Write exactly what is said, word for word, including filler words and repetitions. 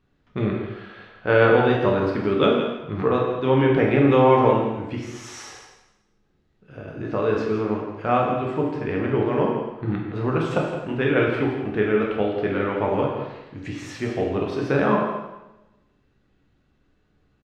Mm. Eh, og det italienske budet, mm. for det, det var mye penger, men det var sånn, hvis eh, det italienske budet var sånn, ja, du får tre millioner nå, mm. og så får du sytten til, eller fjorten til, eller tolv til, eller hva faen det var, hvis vi holder oss i Serie A.